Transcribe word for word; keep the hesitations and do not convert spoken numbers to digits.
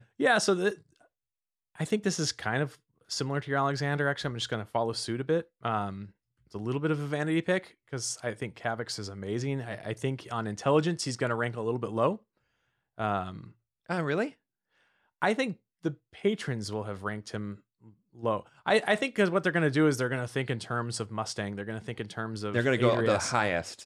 Yeah, so the, I think this is kind of similar to your Alexander. Actually, I'm just going to follow suit a bit. Um, it's a little bit of a vanity pick because I think Kavix is amazing. I, I think on intelligence, he's going to rank a little bit low. Um, oh, really? I think the patrons will have ranked him low. I, I think because what they're going to do is they're going to think in terms of Mustang. They're going to think in terms of They're going to go the highest.